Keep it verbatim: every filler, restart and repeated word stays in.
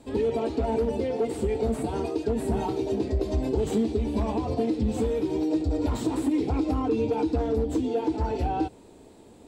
Eu não quero ver você dançar, dançar. Hoje tem forró, tem piseiro, cachaça e rapariga até o dia raiar.